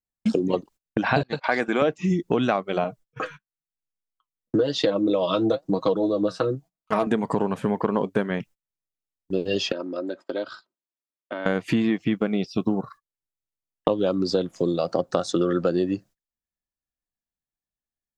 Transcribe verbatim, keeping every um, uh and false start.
في المطبخ. الحقني بحاجه دلوقتي قول لي اعملها. ماشي يا عم، لو عندك مكرونه مثلا. عندي مكرونه، في مكرونه قدامي. ماشي يا عم، عندك فراخ؟ آه في في بانيه صدور. طب يا عم زي الفل، هتقطع صدور البانيه دي